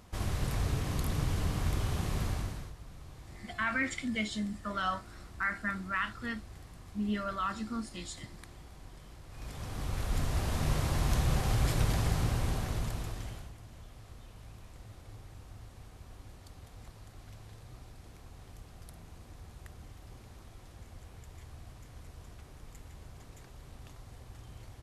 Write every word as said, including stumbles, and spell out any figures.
The average conditions below are from Radcliffe Meteorological Station.